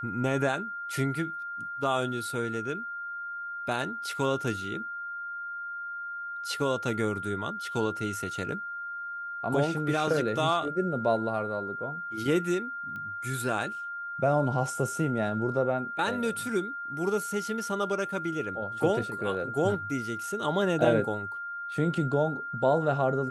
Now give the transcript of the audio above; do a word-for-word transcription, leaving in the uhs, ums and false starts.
Neden? Çünkü daha önce söyledim. Ben çikolatacıyım. Çikolata gördüğüm an çikolatayı seçerim. Ama Gong şimdi birazcık şöyle, hiç daha yedin mi ballı hardallı gong? yedim. Güzel. Ben onun hastasıyım yani. Burada ben Ben e, nötrüm. Burada seçimi sana bırakabilirim. oh, çok Gong, teşekkür ederim. gong diyeceksin ama neden Evet. gong? Çünkü gong bal ve hardal